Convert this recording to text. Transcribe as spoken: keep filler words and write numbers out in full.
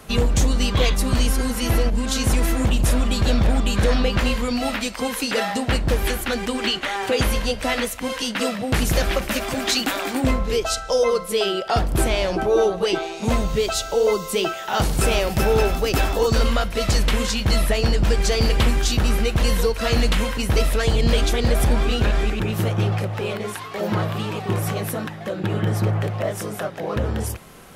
You truly pack toolies, Uzis and Gucci's, you fruity, tooty and booty. Don't make me remove your koofy, I do it cause it's my duty. Crazy and kinda spooky, your booty, step up your coochie. Rude bitch all day, uptown, Broadway. Rude bitch all day, uptown, Broadway. All of my bitches bougie, designer, vagina, coochie. These niggas all kinda groupies, they flying, they tryna scoop me. Reefer in cabanas, all my vehicles handsome. The mules with the bezels, I bought them this.